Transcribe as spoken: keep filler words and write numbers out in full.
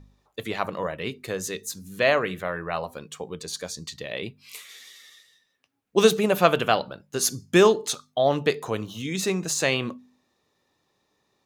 if you haven't already, because it's very, very relevant to what we're discussing today. Well, there's been a further development that's built on Bitcoin using the same